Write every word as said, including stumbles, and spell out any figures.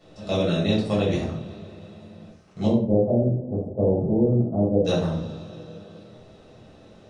قبل أن يدخل بها مدة تستوفون عددها.